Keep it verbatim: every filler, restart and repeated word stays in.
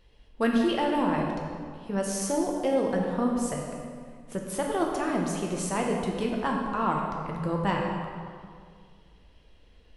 When he arrived, he was so ill and homesick that several times he decided to give up art and go back.